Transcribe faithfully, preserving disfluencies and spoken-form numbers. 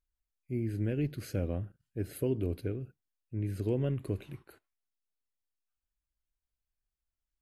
He is married to Sarah, has four daughters, and is Roman Catholic.